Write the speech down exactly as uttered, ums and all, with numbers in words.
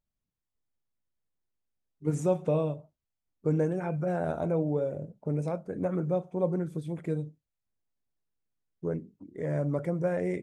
بالظبط اه. كنا نلعب بقى انا وكنا ساعات نعمل بقى بطوله بين الفصول كده. ون- لما كان بقى ايه